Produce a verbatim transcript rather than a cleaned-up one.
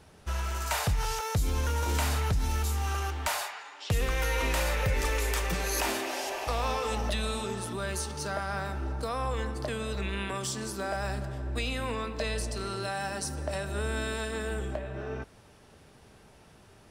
Time going through the motions like we want this to last forever.